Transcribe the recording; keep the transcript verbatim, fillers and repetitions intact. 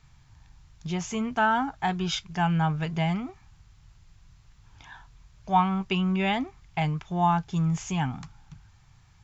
Jacintha Abisheganaden, Hwang Peng-Yuan, and Phua Kin Siang.